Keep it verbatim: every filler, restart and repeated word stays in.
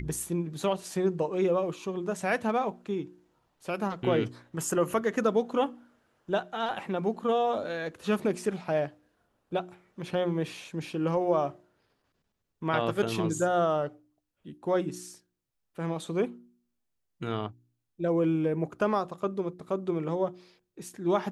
بس بسرعة السنين الضوئية بقى والشغل ده ساعتها بقى اوكي، ساعتها كويس. امم. بس لو فجأة كده بكرة، لا احنا بكرة اه، اكتشفنا كثير الحياة، لا مش هي مش مش اللي هو، ما اه اعتقدش فاهم ان ده قصدي. كويس. فاهم اقصد ايه؟ اه. لو المجتمع تقدم التقدم اللي هو الس- الواحد